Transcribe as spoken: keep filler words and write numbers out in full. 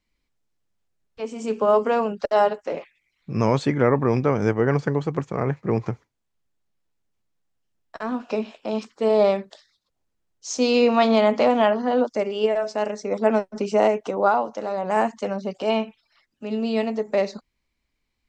Que sí, sí puedo preguntarte. No, sí, claro, pregúntame. Después que no sean cosas personales, pregunta. Ah, ok. Este, si mañana te ganaras la lotería, o sea, recibes la noticia de que, wow, te la ganaste, no sé qué, mil millones de pesos,